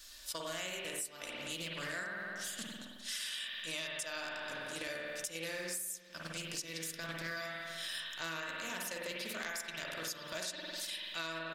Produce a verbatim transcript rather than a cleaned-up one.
filet that's like medium rare. And, uh, you know, potatoes. I'm a meat potatoes kind of girl. Uh, yeah, so thank you for asking that personal question. Um,